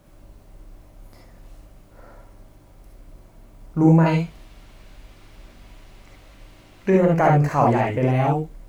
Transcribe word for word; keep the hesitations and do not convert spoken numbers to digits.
รู้ไหมเรื่องการเป็นข่าวใหญ่ไปแล้ว